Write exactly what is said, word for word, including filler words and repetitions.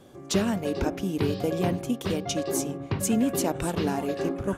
Già nei papiri degli antichi egizi si inizia a parlare di